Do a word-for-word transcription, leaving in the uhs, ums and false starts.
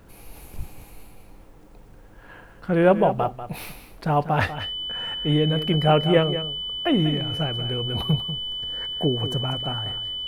คราวนี้เราบอกแบบเช้าไปไอ้เย็นนัดกินข้าวเที่ยงไอ้ใส่เหมือนเดิมเลยมึงกูจะบ้าตาย